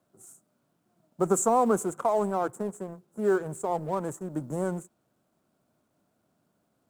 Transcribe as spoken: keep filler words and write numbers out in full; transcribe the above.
But the psalmist is calling our attention here in Psalm one as he begins